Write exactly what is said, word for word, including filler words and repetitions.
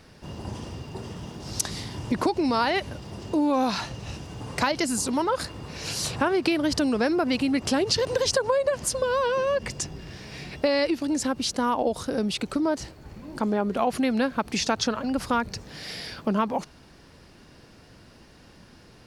Wir gucken mal. Uh, kalt ist es immer noch. Ja, wir gehen Richtung November. Wir gehen mit kleinen Schritten Richtung Weihnachtsmarkt. Äh, übrigens habe ich da auch äh, mich gekümmert. Kann man ja mit aufnehmen, ne? Habe die Stadt schon angefragt und habe auch